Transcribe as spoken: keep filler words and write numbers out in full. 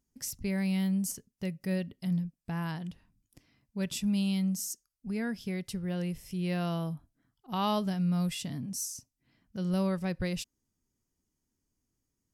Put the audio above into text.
experience the good and bad, which means we are here to really feel all the emotions, the lower vibration.